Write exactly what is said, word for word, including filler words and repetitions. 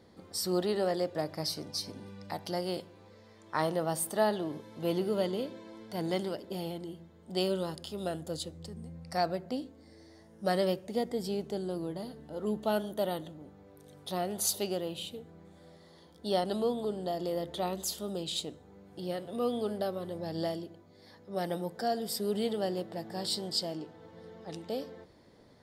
సూర్యుని వలె ప్రకాశించింది. అట్లాగే ఆయన వస్త్రాలు వెలుగు వలె తెల్లని అయ్యాయని దేవుని వాక్యం మనతో చెప్తుంది. కాబట్టి మన వ్యక్తిగత జీవితంలో కూడా రూపాంతర అనుభవం, ట్రాన్స్ఫిగరేషన్, ఈ అనుభవం గుండా లేదా ట్రాన్స్ఫర్మేషన్, ఈ అనుభవం గుండా మనం వెళ్ళాలి. మన ముఖాలు సూర్యుని వలె ప్రకాశించాలి అంటే